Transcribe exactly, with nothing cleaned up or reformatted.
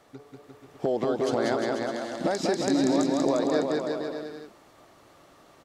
Holder, clamp. Nice hit, one, like it.